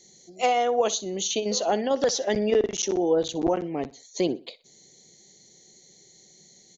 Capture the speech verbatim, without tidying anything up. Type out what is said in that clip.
Air washing machines are not as unusual as one might think.